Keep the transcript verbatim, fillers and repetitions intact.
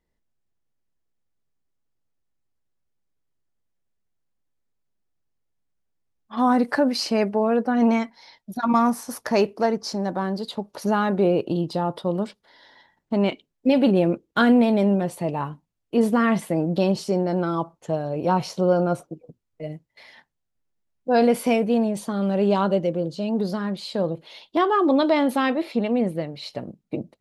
Harika bir şey. Bu arada, hani, zamansız kayıtlar için de bence çok güzel bir icat olur. Hani, ne bileyim, annenin mesela izlersin gençliğinde ne yaptı, yaşlılığı nasıl geçti. Böyle sevdiğin insanları yad edebileceğin güzel bir şey olur. Ya, ben buna benzer bir film izlemiştim.